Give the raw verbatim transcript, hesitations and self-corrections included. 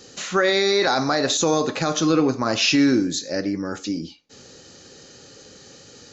Afraid I might have soiled the couch a little with my shoes, Eddie Murphy.